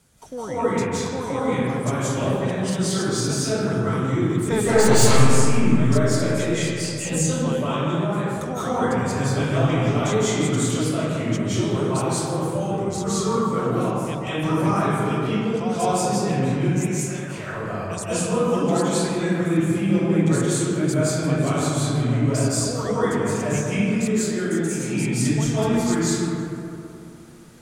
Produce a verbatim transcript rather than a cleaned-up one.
Corient. Corient provides wealth management services centered around you, focused on exceeding your expectations and simplifying your life. Corient has been helping high achievers just like you build their lives portfolios, preserve their wealth, and provide for the people, causes, and communities they care about. As one of the largest integrated female registered investment advisors in the U S, Corient has deeply experienced teams in twenty-three